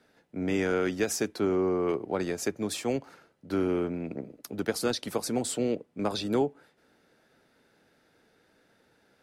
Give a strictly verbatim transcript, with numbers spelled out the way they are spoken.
Mais euh, il y a cette, euh, voilà, il y a cette notion de, de personnages qui forcément sont marginaux.